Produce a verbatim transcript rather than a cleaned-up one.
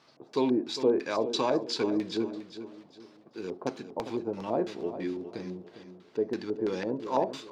Slowly stay outside, so you just uh, cut it off with a knife, or you can take it with your hand off.